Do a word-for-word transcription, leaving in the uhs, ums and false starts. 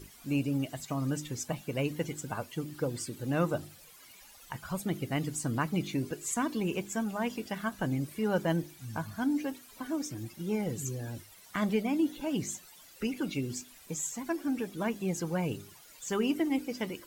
leading astronomers to speculate that it's about to go supernova. A cosmic event of some magnitude, but sadly it's unlikely to happen in fewer than one hundred thousand years. Yeah. And in any case, Betelgeuse is seven hundred light-years away, so even if it had